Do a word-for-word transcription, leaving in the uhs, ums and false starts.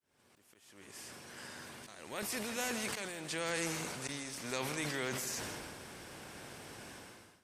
the fisheries. And once you do that, you can enjoy these lovely growths